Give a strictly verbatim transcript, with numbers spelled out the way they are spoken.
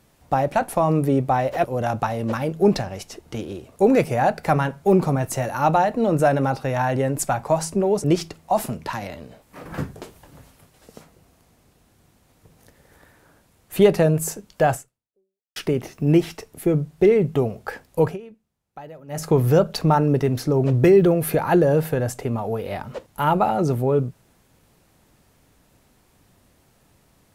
Bei Plattformen wie bei App oder bei mein Unterricht punkt de. Umgekehrt kann man unkommerziell arbeiten und seine Materialien zwar kostenlos, nicht offen teilen. Viertens, das steht nicht für Bildung. Okay, bei der UNESCO wirbt man mit dem Slogan Bildung für alle für das Thema O E R. Aber sowohl